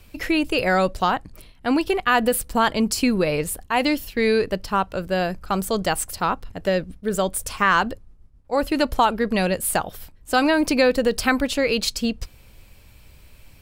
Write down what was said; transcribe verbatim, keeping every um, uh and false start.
We create the arrow plot, and we can add this plot in two ways, either through the top of the console desktop at the results tab, or through the plot group node itself. So I'm going to go to the temperature H T